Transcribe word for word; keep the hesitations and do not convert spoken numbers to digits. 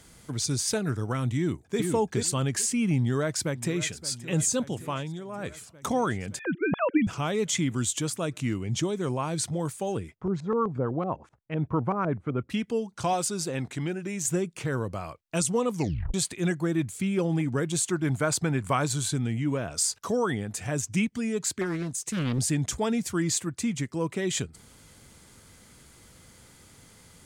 Services centered around you. They focus on exceeding your expectations and simplifying your life. Corient. High achievers just like you enjoy their lives more fully, preserve their wealth, and provide for the people, causes, and communities they care about. As one of the largest integrated fee-only registered investment advisors in the U S, Corient has deeply experienced teams in twenty-three strategic locations.